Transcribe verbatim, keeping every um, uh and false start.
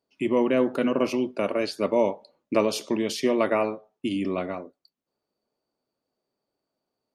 i veureu que no resulta res de bo de l'espoliació legal i il·legal.